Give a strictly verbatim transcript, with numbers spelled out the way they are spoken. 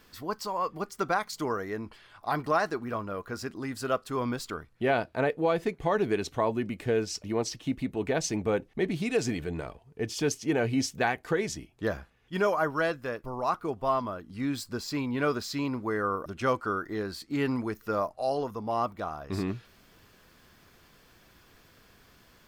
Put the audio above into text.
What's all, what's the backstory? And I'm glad that we don't know, because it leaves it up to a mystery. Yeah, and I, well, I think part of it is probably because he wants to keep people guessing, but maybe he doesn't even know. It's just, you know, he's that crazy. Yeah. You know, I read that Barack Obama used the scene, you know, the scene where the Joker is in with the, all of the mob guys. Mm-hmm.